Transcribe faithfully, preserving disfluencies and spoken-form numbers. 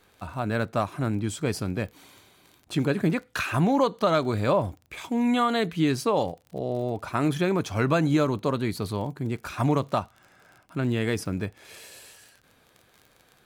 내렸다 하는 뉴스가 있었는데 지금까지 굉장히 가물었다라고 해요. 평년에 비해서 어, 강수량이 뭐 절반 이하로 떨어져 있어서 굉장히 가물었다 하는 이야기가 있었는데